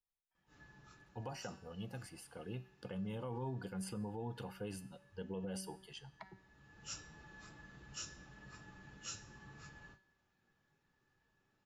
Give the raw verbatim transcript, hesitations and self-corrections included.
Oba šampioni tak získali premiérovou grandslamovou trofej z deblové soutěže.